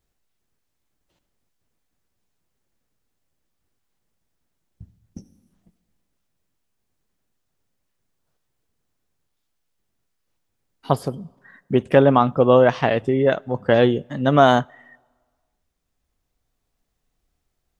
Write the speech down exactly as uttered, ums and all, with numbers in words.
حصل. بيتكلم عن قضايا حياتية واقعية، إنما